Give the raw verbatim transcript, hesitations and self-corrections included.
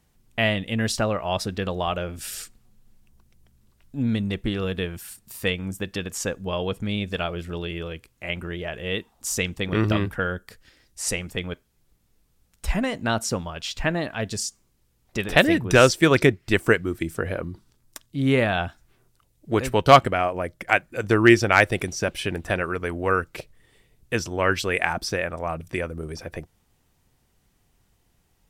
And Interstellar also did a lot of manipulative things that didn't sit well with me, that I was really like angry at it. Same thing with mm-hmm. Dunkirk. Same thing with Tenet, not so much. Tenet, I just didn't Tenet think was... does feel like a different movie for him. Yeah. Which it... we'll talk about. Like I, the reason I think Inception and Tenet really work is largely absent in a lot of the other movies I think